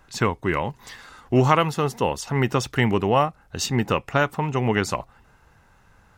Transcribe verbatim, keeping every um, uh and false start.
세웠고요. 우하람 선수도 삼 미터 스프링보드와 십 미터 플랫폼 종목에서